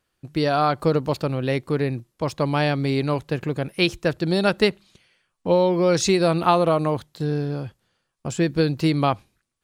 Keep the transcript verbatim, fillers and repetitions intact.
B A körfuboltanum. Leikurinn Boston Miami í nótt er klukkan eitt eftir miðnætti og síðan aðra nótt uh, á svipuðum tíma